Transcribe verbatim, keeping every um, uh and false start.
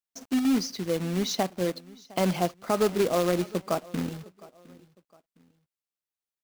be used to their new shepherd and have probably already forgotten me.